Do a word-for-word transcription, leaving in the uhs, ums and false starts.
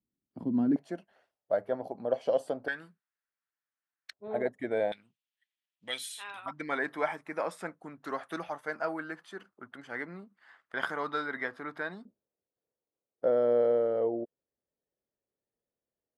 اخد معاه ليكتشر، بعد كده ما اخد ما اروحش اصلا تاني، امم. حاجات كده يعني. بس اه. لحد ما لقيت واحد كده اصلا كنت رحت له حرفيا اول ليكتشر قلت مش عاجبني، في الاخر هو ده اللي رجعت له تاني. آه